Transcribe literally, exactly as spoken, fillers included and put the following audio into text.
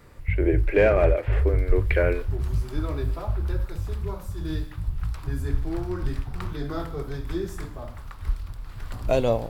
Je vais plaire à la faune locale. Pour vous aider dans les pas, peut-être essayer de voir si les, les épaules, les coudes, les mains peuvent aider ces pas. Alors,